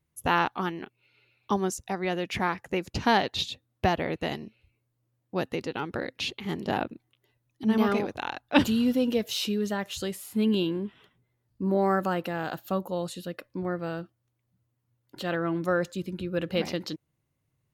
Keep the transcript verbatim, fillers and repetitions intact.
that on almost every other track they've touched better than what they did on Birch, and um and I'm now, okay with that. Do you think if she was actually singing more of like a, a vocal, she's like more of a, she had her own verse, do you think you would have paid right. attention?